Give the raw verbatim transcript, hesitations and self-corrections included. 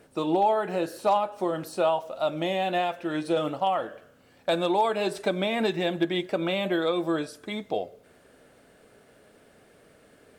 The Lord has sought for himself a man after his own heart, and the Lord has commanded him to be commander over his people.